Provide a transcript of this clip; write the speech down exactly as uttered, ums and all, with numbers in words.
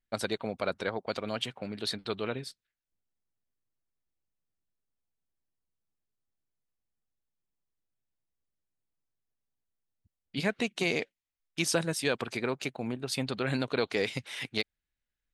Alcanzaría como para tres o cuatro noches con mil doscientos dólares. Fíjate que quizás la ciudad, porque creo que con mil doscientos dólares no creo que